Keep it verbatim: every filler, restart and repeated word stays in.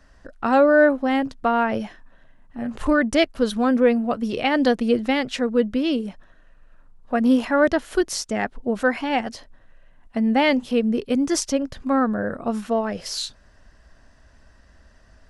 An hour went by, and poor Dick was wondering what the end of the adventure would be, when he heard a footstep overhead, and then came the indistinct murmur of voice.